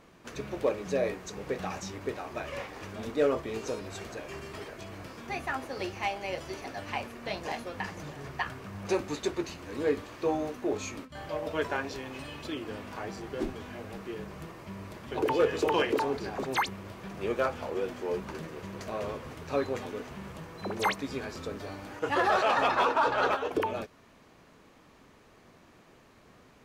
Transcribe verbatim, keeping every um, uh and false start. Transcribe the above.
就不管你再怎么被打击、被打败，你一定要让别人知道你的存在。所以上次离开那个之前的牌子，对你来说打击很大。这不就不停了，因为都过去。那会不会担心自己的牌子跟女朋友那边？哦，不会，不冲突，不冲突，不冲突。你会跟他讨论说？呃，他会跟我讨论。我毕竟还是专家。好了。